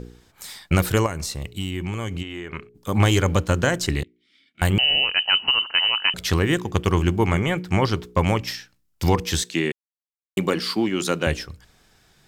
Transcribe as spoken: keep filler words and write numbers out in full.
на фрилансе. И многие мои работодатели, они к человеку, который в любой момент может помочь творчески небольшую задачу.